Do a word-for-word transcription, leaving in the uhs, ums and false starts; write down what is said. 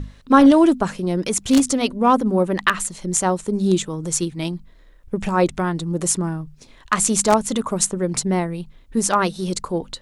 "My Lord of Buckingham is pleased to make rather more of an ass of himself than usual this evening," replied Brandon with a smile, as he started across the room to Mary, whose eye he had caught.